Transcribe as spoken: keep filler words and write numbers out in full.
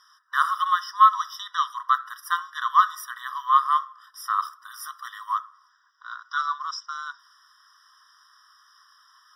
د هغه ماشومان وو چې د غربت تر څنګ روانې سړې هوا هم سخت ځپلې وه. دغه مرسته